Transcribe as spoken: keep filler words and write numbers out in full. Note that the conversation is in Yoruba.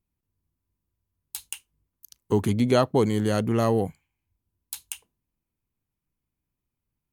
Òkè gíga pọ̀ ní ilẹ̀ adúláwọ̀.